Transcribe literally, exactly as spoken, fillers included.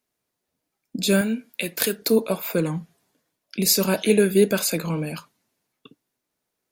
John est très tôt orphelin, il sera élevé par sa grand-mère.